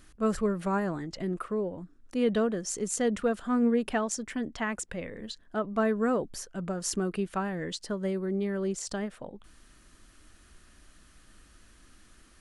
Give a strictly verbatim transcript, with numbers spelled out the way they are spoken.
Both were violent and cruel. Theodotus is said to have hung recalcitrant taxpayers up by ropes above smoky fires till they were nearly stifled.